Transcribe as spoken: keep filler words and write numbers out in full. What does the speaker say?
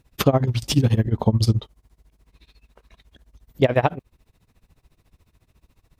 Frage, wie die dahergekommen sind. Ja, wir hatten